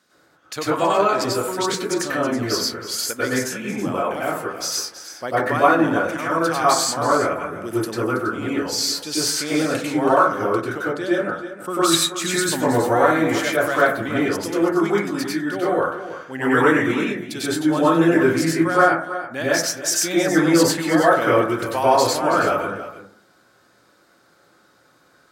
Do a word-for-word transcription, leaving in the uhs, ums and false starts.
Tovala is a first-of-its-kind meal service that makes eating well effortless. By combining a countertop smart oven with delivered meals, just scan a Q R code to cook dinner. First, choose from a variety of chef-crafted meals delivered weekly to your door. When you're ready to eat, just do one minute of easy prep. Next, scan your meal's Q R code with the Tovala smart oven.